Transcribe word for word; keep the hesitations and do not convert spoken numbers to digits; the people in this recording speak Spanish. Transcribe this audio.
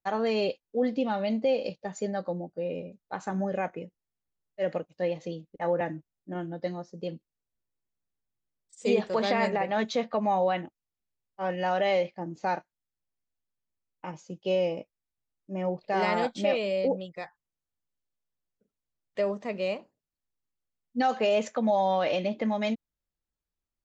tarde últimamente está siendo como que pasa muy rápido, pero porque estoy así, laburando, no, no tengo ese tiempo. Y Sí, después ya la totalmente. noche es como, bueno, a la hora de descansar, así que me La gusta, me, noche en uh, mi casa. ¿Te gusta qué? no, que es como en este momento